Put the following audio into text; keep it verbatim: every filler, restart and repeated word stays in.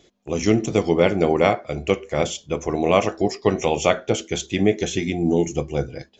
La Junta de Govern haurà, en tot cas, de formular recurs contra els actes que estime que siguin nuls de ple dret.